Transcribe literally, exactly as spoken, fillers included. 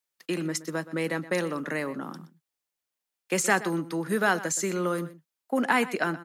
ilmestyvät meidän pellon reunaan. Kesä tuntuu hyvältä silloin, kun äiti Antti